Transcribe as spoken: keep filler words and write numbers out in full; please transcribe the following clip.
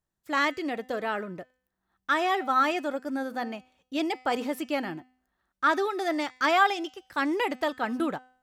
ഫ്ലാറ്റിനടുത്ത് ഒരാളുണ്ട്. അയാൾ വായ തുറക്കുന്നത് തന്നെ എന്നെ പരിഹസിക്കാനാണ്. അതുകൊണ്ട് തന്നെ അയാളെ എനിക്ക് കണ്ണെടുത്താൽ കണ്ടൂടാ.